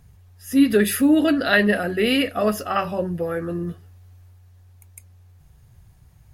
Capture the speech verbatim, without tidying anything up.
Sie durchfuhren eine Allee aus Ahornbäumen.